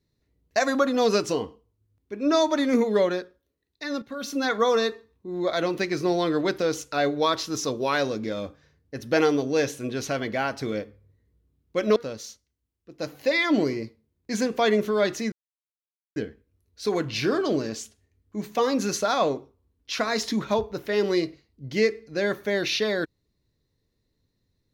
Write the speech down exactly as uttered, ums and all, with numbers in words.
Everybody knows that song, but nobody knew who wrote it. And the person that wrote it, who I don't think is no longer with us, I watched this a while ago. It's been on the list and just haven't got to it. But no, us. But the family isn't fighting for rights either. So a journalist who finds this out tries to help the family get their fair share.